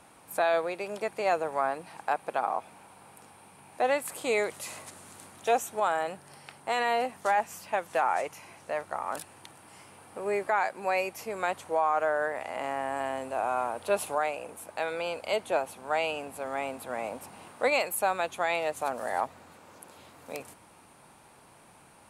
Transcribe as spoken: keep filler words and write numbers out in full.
So we didn't get the other one up at all. But it's cute. Just one. And the rest have died. They're gone. We've got way too much water and uh, just rains. I mean, it just rains and rains and rains. We're getting so much rain, it's unreal. We